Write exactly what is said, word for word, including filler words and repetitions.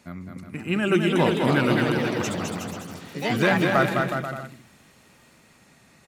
Είναι λογικό. Είναι λογικό. Δεν υπάρχει.